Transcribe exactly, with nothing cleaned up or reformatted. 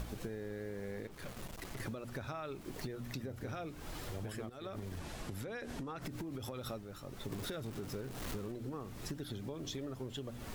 את קבלת קהל, קליטת קהל, וכן הלאה, ומה הטיפול בכל אחד ואחד. עכשיו, נתחיל לעשות את זה, זה לא נגמר. עשיתי חשבון שאם אנחנו נשאיר